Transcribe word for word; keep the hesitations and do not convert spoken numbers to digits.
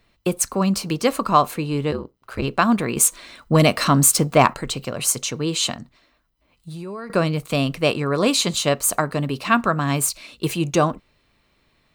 it's going to be difficult for you to create boundaries when it comes to that particular situation. You're going to think that your relationships are going to be compromised if you don't